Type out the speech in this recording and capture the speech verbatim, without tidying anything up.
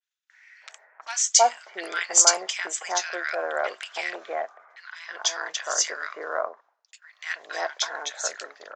Plus two, and minus two cancel each other out and we get an ion charge of zero. Or net ion charge of zero.